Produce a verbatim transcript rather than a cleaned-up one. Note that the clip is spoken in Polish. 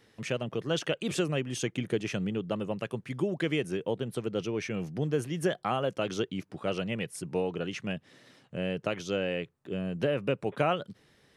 Siadam Kotleszka i przez najbliższe kilkadziesiąt minut damy wam taką pigułkę wiedzy o tym, co wydarzyło się w Bundeslidze, ale także i w Pucharze Niemiec, bo graliśmy e, także D F B Pokal.